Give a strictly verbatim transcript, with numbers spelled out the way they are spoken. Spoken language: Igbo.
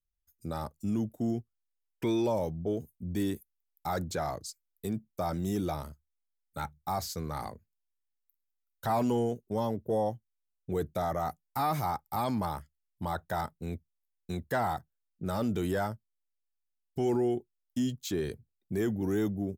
na nnukwu klọbụ dị Ajax, Inter Milan na Arsenal. Kanu Nwankwo nwetara aha ama maka nke a na ndụ ya pụrụ iche n'egwuregwu